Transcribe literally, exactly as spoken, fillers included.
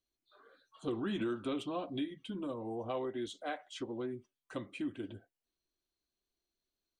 The reader does not need to know how it is actually computed.